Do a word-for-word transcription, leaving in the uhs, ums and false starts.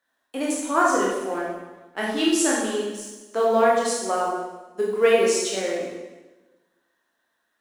In its positive form, ahimsa means the largest love, the greatest charity.